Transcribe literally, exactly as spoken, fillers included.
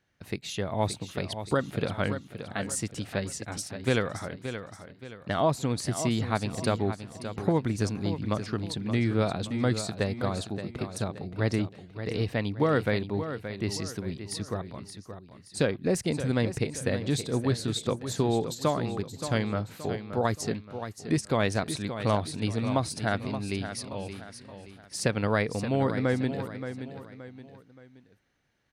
fixture. Arsenal face Brentford at home and City face Aston Villa at home. Now Arsenal and City having a double probably doesn't leave you much room to manoeuvre, as most of their guys will be picked up already, but if any were available, this is the week to grab one. So let's get into the main picks then. Just a whistle-stop tour, starting with Mitoma for Brighton. This guy is absolute class and he's a must-have in leagues of seven or eight or more at the moment.